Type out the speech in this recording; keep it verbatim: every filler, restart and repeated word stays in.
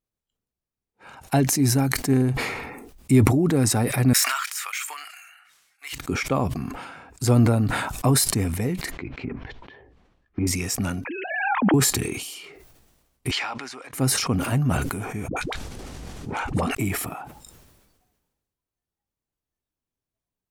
Als sie sagte, ihr Bruder sei eines Nachts verschwunden, nicht gestorben, sondern aus der Welt gekippt, wie sie es nannte, wusste ich, ich habe so etwas schon einmal gehört von Eva.